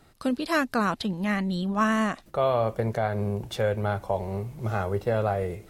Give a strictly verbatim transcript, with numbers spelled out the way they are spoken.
คุณพิธากล่าวถึงงานนี้ว่าก็เป็นการเชิญมาของมหาวิทยาลัย